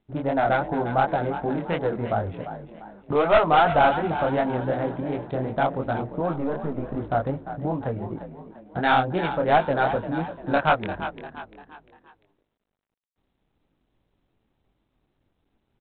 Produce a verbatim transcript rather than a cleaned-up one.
તેના રાખો માતાને પોલીસે ઝડપી પાડી છે। ડોલવણમાં દાદરી ફરિયાદની અંદર હતી એક જનિતા પોતાની સોળ દિવસની દીકરી સાથે ગુમ થઈ હતી અને આ અંગેની ફરિયાદ તેના પતિએ લખાવી હતી।